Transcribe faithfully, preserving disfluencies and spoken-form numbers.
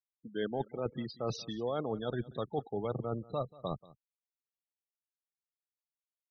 demokratizazioan oinarritutako gobernantza da.